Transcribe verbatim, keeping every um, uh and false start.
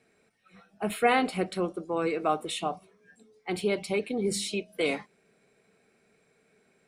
A friend had told the boy about the shop, and he had taken his sheep there.